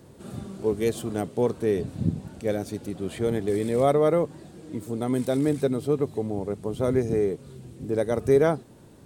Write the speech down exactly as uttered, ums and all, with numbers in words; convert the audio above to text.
porque es un aporte que a las instituciones le viene bárbaro y fundamentalmente a nosotros como responsables de, de la cartera